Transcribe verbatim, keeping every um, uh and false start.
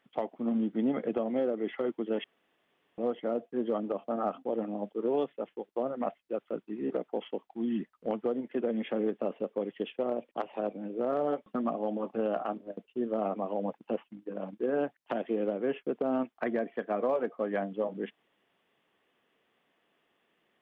تاکنون می‌بینیم ادامه روش‌های گذشته شاید جا انداختن اخبار نادرست و فقدان مسئولیت‌پذیری و پاسخگویی. امیدواریم که در این شرایط اسفبار کشور از هر نظر مقامات امنیتی و مقامات تصمیم گیرنده تغییر روش بدن. اگر که قرار کاری انجام بشه